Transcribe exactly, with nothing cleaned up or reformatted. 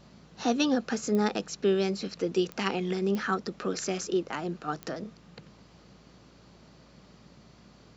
Having A personal experience with the data and learning how to process IT are important.